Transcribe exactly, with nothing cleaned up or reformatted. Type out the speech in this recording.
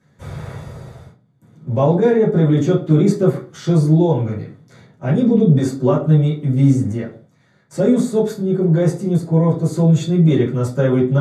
Болгария привлечет туристов шезлонгами. Они будут бесплатными везде. Союз собственников гостиниц курорта «Солнечный берег» настаивает на